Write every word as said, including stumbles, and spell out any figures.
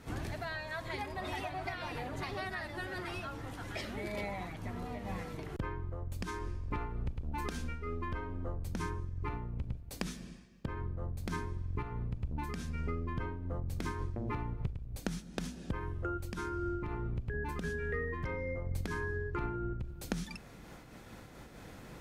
บ๊ายบายเอาถ่ายรูปมาลีได้ใช้แค่ไหนเพื่อนมาลีเนี่ยจำไม่ได้